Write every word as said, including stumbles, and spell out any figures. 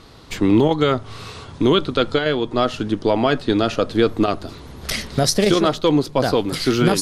Очень много. Но это такая вот наша дипломатия, наш ответ НАТО. Навстречу... Все, на что мы способны, да. к сожалению.